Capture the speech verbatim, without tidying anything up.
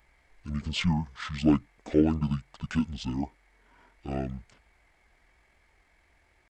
And you can see her, she's like calling to the, the kittens there. Um,